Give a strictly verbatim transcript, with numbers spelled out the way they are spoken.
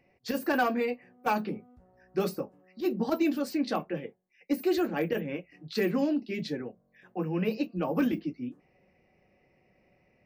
जिसका नाम है पैकिंग। दोस्तों ये एक बहुत ही इंटरेस्टिंग चैप्टर है। इसके जो राइटर हैं जेरोम के जेरोम, उन्होंने एक नॉवल लिखी थी